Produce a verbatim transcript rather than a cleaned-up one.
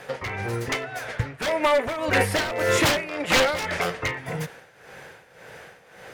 Though my world is ever changing,